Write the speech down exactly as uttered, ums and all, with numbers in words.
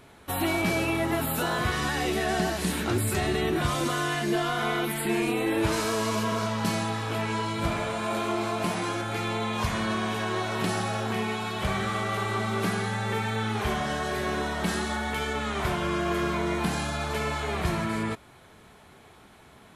In the fire, I'm sending all my love to you.